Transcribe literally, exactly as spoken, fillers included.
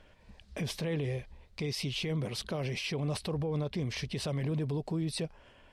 Австралія Кейсі Чемберс каже, що вона стурбована тим, що ті самі люди блокуються